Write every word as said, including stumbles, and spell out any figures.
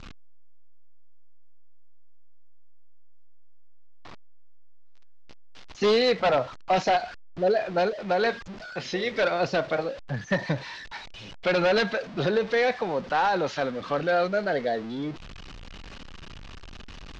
Sí, pero, o sea, no le, no le, no le- sí, pero, o sea, perdón, pero no le, pe- no le pega como tal, o sea, a lo mejor le da una nalgadita.